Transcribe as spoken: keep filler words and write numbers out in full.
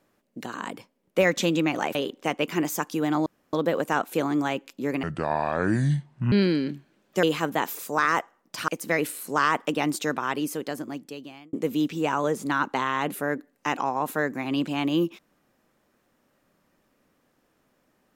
God. They're changing my life. That they kind of suck you in a little, little bit without feeling like you're going to die. Mm. They have that flat top. It's very flat against your body, so it doesn't like dig in. The V P L is not bad for at all for a granny panty.